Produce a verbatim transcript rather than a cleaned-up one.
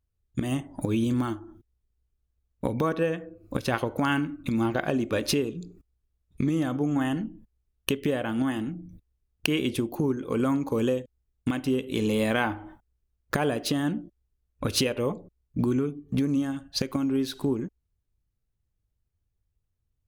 me oima. Obote ochako kwan i mwaka alip acel mia abungwen ki pyera angwen ki i cukul olong kole ma tye i Lira ka lacen ocito Gulu Junior Secondary School.